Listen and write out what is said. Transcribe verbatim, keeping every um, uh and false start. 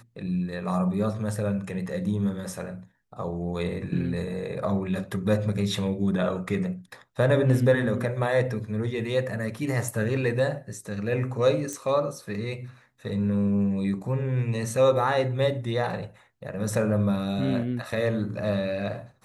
ال- العربيات مثلا كانت قديمة مثلا، او ال- مم. او اللابتوبات ما كانتش موجودة او كده. فانا بالنسبة لي لو مم. كان معايا التكنولوجيا ديت، انا اكيد هستغل ده استغلال كويس خالص في ايه، في انه يكون سبب عائد مادي يعني. يعني مثلا لما مم. تخيل آه